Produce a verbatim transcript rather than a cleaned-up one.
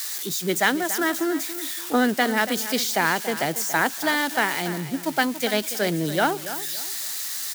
Ich will es anders machen. Und dann habe ich gestartet als Butler bei einem Hypobankdirektor in New York.